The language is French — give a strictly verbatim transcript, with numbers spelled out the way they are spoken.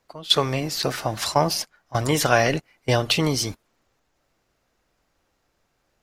Consommé sauf en France, en Israël et en Tunisie.